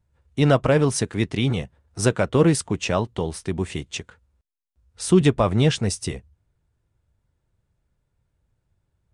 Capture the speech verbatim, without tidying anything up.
и направился к витрине, за которой скучал толстый буфетчик. Судя по внешности,